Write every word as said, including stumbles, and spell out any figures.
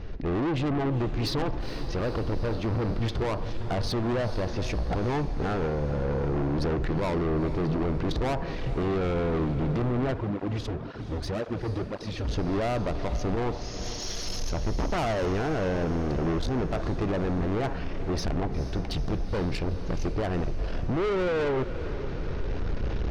léger manque de puissance. C'est vrai quand on passe du OnePlus trois à celui-là, c'est assez surprenant. Hein, euh, vous avez pu voir le, le test du OnePlus trois et euh, il est démoniaque au niveau du son. Donc c'est vrai que le fait de passer sur celui-là, bah forcément ça fait pas pareil. Hein, euh, le son n'est pas traité de la même manière et ça manque un tout petit peu de punch. Hein, ça c'est clair et net. Mais euh,